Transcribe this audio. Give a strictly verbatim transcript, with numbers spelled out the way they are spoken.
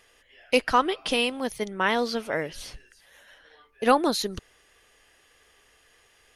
A comet came within miles of Earth. It almost imploded.